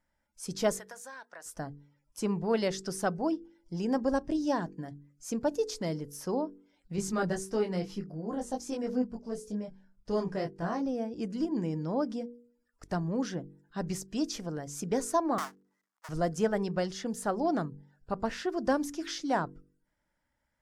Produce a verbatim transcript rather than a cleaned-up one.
Сейчас это запросто. Тем более, что собой Лина была приятна. Симпатичное лицо, весьма достойная фигура со всеми выпуклостями, тонкая талия и длинные ноги. К тому же обеспечивала себя сама. Владела небольшим салоном по пошиву дамских шляп.